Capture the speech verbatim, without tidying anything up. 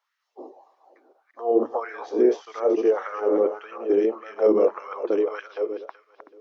n'uwo Mpoyozi suraje yahawe moto y'imbere y'imbaga y'abantu batari bake bake.